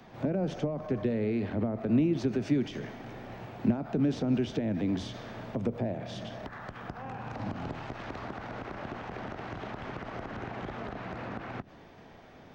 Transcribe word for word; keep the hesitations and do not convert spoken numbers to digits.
Let us talk today about the needs of the future, not the misunderstandings of the past.